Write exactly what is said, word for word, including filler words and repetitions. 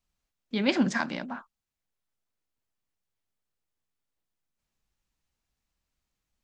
也没什么差别吧。